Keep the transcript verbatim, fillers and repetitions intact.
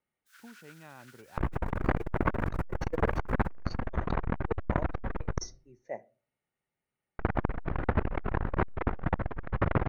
ผู้ใช้งานหรือแอปEffect